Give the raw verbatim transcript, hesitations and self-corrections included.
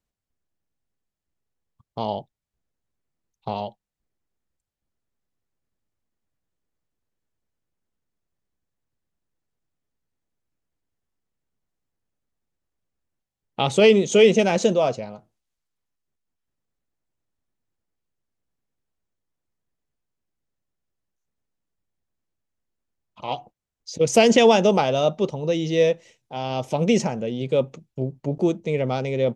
好，好，啊，所以你所以你现在还剩多少钱了？好，所以三千万都买了不同的一些啊、房地产的一个不不不固那个什么那个这个